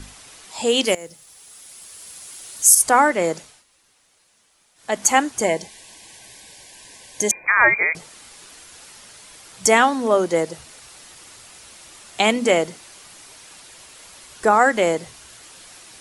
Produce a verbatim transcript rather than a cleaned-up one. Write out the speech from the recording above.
hated, started, attempted, decided, downloaded, ended, guarded,